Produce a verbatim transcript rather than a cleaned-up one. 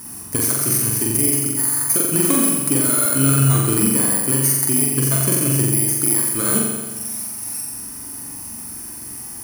The success message A S P I. So before we uh, learn how to redirect, let's create the success message A S P I as well.